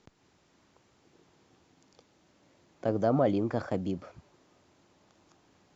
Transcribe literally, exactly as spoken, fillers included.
тогда малинка хабиб